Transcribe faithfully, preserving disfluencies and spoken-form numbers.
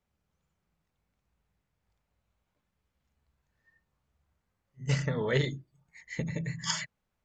वही